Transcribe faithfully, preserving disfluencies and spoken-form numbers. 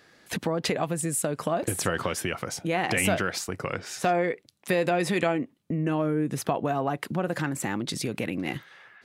The Broadsheet office is so close. It's very close to the office. Yeah. Dangerously so, close. So for those who don't know the spot well, like what are the kind of sandwiches you're getting there?